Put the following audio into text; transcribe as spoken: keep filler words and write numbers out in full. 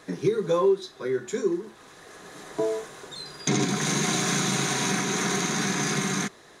And here goes player two.